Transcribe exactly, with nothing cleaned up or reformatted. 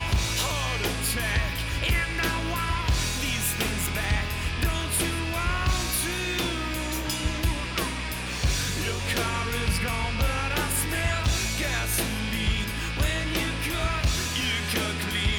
Heart attack, and I want these things back. Don't you want to? Your car is gone, but I smell gasoline. When you cut, you cut clean.